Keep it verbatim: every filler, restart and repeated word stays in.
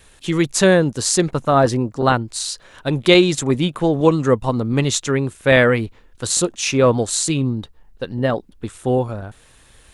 He returned the sympathizing glance, and gazed with equal wonder upon the ministering fairy, for such she almost seemed, that knelt before her.